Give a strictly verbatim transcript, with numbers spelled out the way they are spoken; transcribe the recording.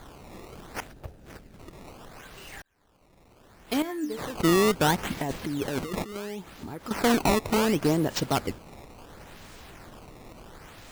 And this is me back at the original microphone Alcon again. That's about the